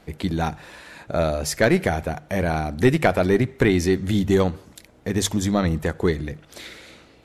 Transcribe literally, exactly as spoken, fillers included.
e chi l'ha uh, scaricata era dedicata alle riprese video ed esclusivamente a quelle.